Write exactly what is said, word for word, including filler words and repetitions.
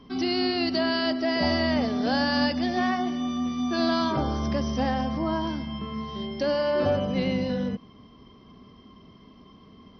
Tu de tes regrets lorsque sa voix te murmure.